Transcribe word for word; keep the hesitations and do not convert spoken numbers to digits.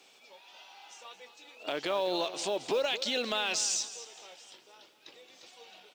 A goal for Burak Yilmaz.